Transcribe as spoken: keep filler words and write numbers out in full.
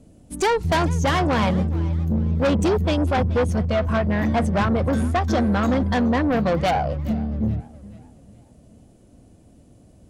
Still felt shy when they do things like this with their partner as well. It was such a moment, a memorable day.